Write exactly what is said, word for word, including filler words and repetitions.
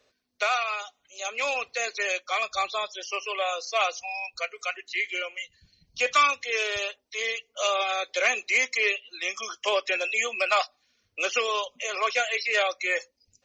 다 냠뇨 때제 강 강사스 소소라 사송 간두 간두 지게요미 제탄게 디 트렌디게 링구 토테는 이유면나 그래서 로샤 에시아게